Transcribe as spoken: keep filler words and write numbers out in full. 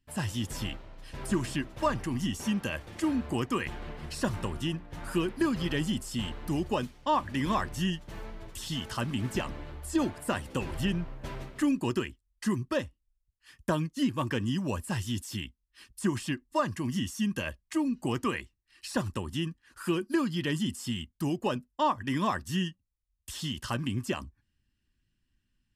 在一起，就是万众一心的中国队。上抖音和六亿人一起夺冠二零二一，体坛名将就在抖音。中国队准备，当亿万个你我在一起，就是万众一心的中国队。上抖音和六亿人一起夺冠二零二一，体坛名将。